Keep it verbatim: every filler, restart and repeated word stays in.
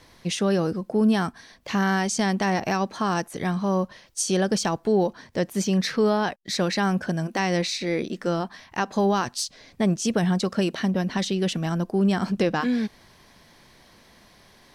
你说有一个姑娘，她现在戴着 AirPods， 然后骑了个小步的自行车，手上可能戴的是一个 Apple Watch， 那你基本上就可以判断她是一个什么样的姑娘，对吧？嗯。